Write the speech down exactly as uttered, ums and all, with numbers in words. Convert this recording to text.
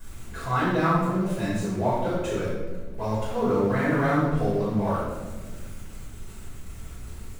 He climbed down from the fence and walked up to it, while Toto ran around the pole and barked.